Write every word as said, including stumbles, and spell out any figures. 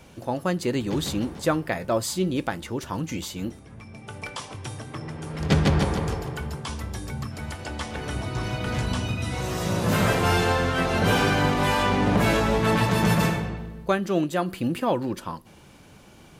狂欢节的游行将改到悉尼板球场举行。观众将凭票入场。